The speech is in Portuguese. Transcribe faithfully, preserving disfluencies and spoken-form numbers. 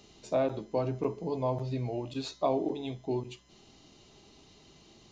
Sado pode propor novos emojes ao Unicode.